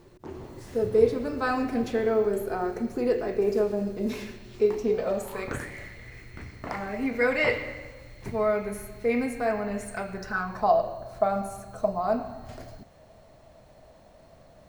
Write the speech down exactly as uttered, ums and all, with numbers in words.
The Beethoven Violin Concerto was uh, completed by Beethoven in eighteen oh six. Uh, he wrote it for this famous violinist of the time called Franz Clement.